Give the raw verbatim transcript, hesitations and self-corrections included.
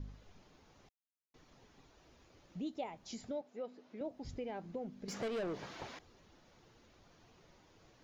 Витя, чеснок вез Леху Штыря в дом престарелых.